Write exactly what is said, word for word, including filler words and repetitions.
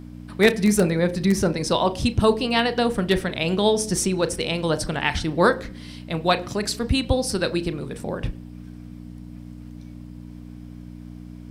We have to do something, we have to do something. So I'll keep poking at it, though, from different angles to see what's the angle that's going to actually work and what clicks for people so that we can move it forward.